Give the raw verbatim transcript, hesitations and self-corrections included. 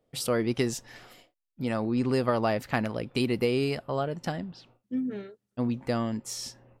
story, because you know we live our life kind of like day to day a lot of the times, mm-hmm. and we don't